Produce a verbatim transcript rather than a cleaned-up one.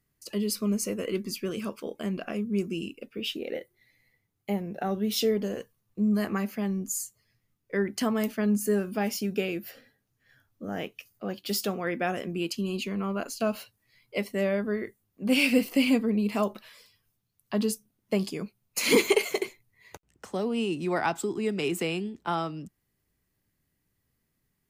I just want to say that it was really helpful, and I really appreciate it. And I'll be sure to let my friends, or tell my friends the advice you gave. Like, like just don't worry about it and be a teenager and all that stuff. If they're ever, they, if they ever need help, I just, thank you. Chloe, you are absolutely amazing. Um,